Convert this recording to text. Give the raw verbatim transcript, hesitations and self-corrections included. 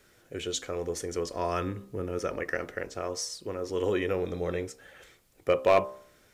It was just kind of one of those things that was on when I was at my grandparents' house when I was little, you know, in the mornings. But Bob